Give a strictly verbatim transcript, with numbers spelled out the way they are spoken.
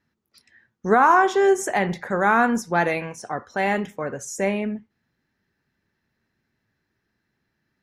Raj's and Karan's weddings are planned for the same